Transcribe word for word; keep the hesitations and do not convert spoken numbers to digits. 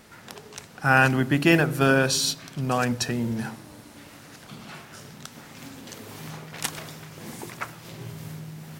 And we begin at verse nineteen.